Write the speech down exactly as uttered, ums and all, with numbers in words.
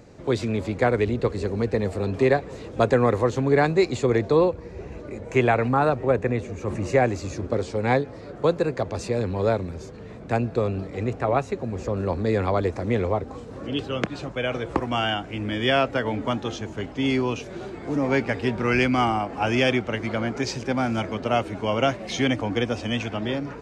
Puede significar delitos que se cometen en frontera, va a tener un refuerzo muy grande y sobre todo que la Armada pueda tener sus oficiales y su personal, puedan tener capacidades modernas, tanto en, en esta base como son los medios navales también, los barcos. Ministro, ¿empieza a operar de forma inmediata? ¿Con cuántos efectivos? Uno ve que aquí el problema a diario prácticamente es el tema del narcotráfico. ¿Habrá acciones concretas en ello también?